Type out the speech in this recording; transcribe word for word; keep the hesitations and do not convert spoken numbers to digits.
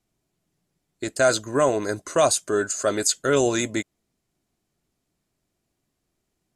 It has grown and prospered from its early beginnings.